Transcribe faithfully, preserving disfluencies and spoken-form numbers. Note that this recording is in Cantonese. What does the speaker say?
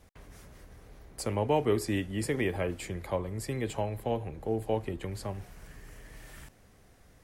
陳茂波表示，以色列係全球領先嘅創科同高科技中心。